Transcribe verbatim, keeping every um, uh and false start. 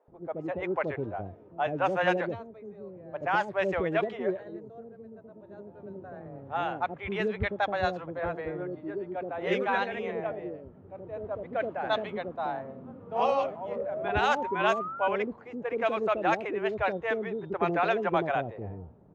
Commission एक percent था, आज दस हजार पचास पैसे हो गए, जबकि हाँ अब टीडीएस भी कटता है पचास रुपए पे, टीडीएस भी कटता है, यही कहानी है, तब भी कटता है, तब भी कटता है। तो मेहनत मेहनत पब्लिक को किस तरीके से समझा के इन्वेस्ट करते हैं, वित्त मंत्रालय में जमा कराते हैं।